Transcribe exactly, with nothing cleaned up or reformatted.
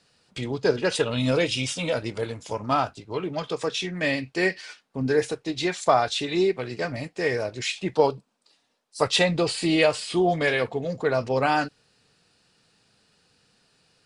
più teoria c'erano in registri a livello informatico. Lui molto facilmente, con delle strategie facili, praticamente era riuscito, tipo facendosi assumere o comunque lavorando